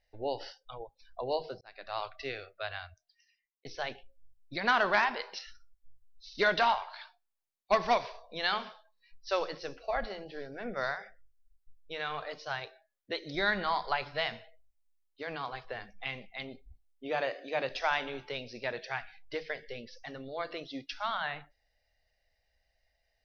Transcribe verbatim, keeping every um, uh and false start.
A wolf, a, a wolf is like a dog too, but um, it's like, you're not a rabbit, you're a dog, or wolf, you know? So it's important to remember, you know, it's like, that you're not like them. You're not like them. And and you gotta you gotta try new things, you gotta try different things. And the more things you try,